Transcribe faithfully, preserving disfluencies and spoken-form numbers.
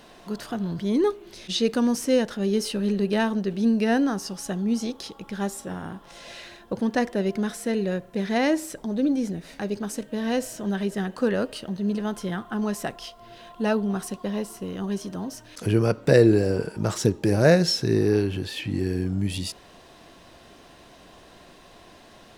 Godefroy de Montbine. J'ai commencé à travailler sur Hildegarde de Bingen, sur sa musique, grâce à, au contact avec Marcel Pérez en deux mille dix-neuf. Avec Marcel Pérez, on a réalisé un colloque en deux mille vingt et un à Moissac, là où Marcel Pérez est en résidence. Je m'appelle Marcel Pérez et je suis musicien.